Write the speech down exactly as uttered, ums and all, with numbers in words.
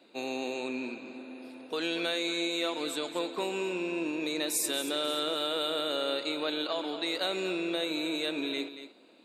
قل من يرزقكم من السماء والأرض أم من يملك